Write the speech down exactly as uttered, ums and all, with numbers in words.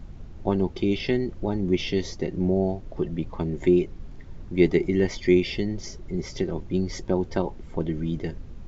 On occasion, one wishes that more could be conveyed via the illustrations instead of being spelt out for the reader.